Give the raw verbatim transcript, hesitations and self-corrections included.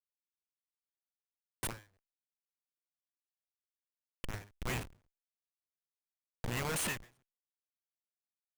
Nem você.